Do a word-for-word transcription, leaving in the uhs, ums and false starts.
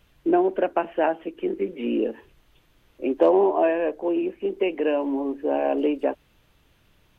não ultrapassasse quinze dias. Então, é, com isso, integramos a lei de